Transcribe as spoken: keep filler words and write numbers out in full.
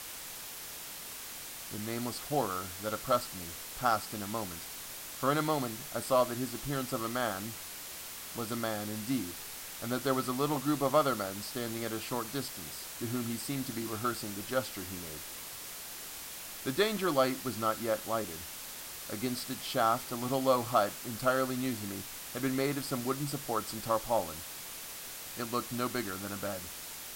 The nameless horror that oppressed me passed in a moment, for in a moment I saw that his appearance of a man was a man indeed, and that there was a little group of other men standing at a short distance, to whom he seemed to be rehearsing the gesture he made. The danger light was not yet lighted. Against its shaft, a little low hut, entirely new to me, had been made of some wooden supports and tarpaulin. It looked no bigger than a bed.